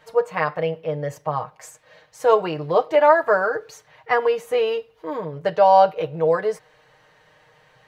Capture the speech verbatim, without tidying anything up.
That's what's happening in this box. So we looked at our verbs and we see, hmm, the dog ignored his